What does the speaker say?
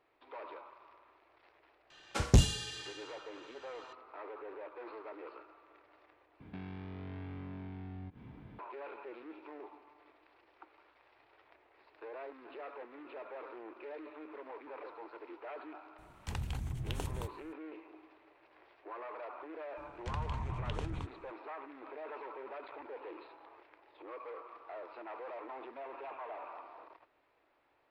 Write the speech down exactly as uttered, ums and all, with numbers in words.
Kładzie. Bitte sagt den Gitter, aber der der Pencil da mesa. Qualquer delito será imediatamente aberto um inquérito e promovida a responsabilidade, inclusive com a lavratura do auto de flagrante dispensável e entrega às autoridades competentes. Senhor, a senadora Armando de Mello tem a palavra.